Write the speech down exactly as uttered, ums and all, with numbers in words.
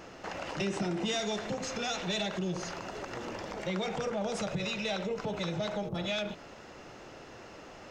de Santiago Tuxtla, Veracruz. De igual forma vamos a pedirle al grupo que les va a acompañar